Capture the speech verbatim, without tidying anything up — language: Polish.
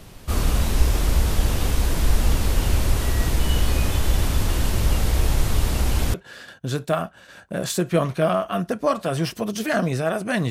że ta szczepionka antyportas już pod drzwiami zaraz będzie.